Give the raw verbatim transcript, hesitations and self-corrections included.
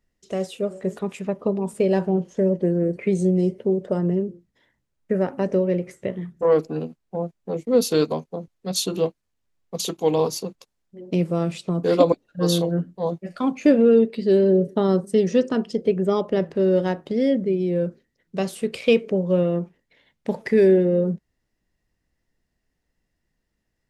Je t'assure que quand tu vas commencer l'aventure de cuisiner tout toi-même, tu vas adorer l'expérience. Ouais, ouais, ouais. Je vais essayer donc. Ouais. Merci bien. Merci pour la recette. Et ben, je t'en Et la prie. motivation. Euh, Ouais. Quand tu veux, que, enfin, c'est juste un petit exemple un peu rapide et euh, bah, sucré pour, euh, pour que